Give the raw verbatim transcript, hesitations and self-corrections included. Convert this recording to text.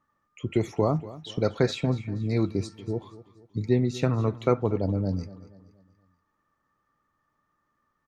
Toutefois, sous la pression du Néo-Destour, il démissionne en octobre de la même année.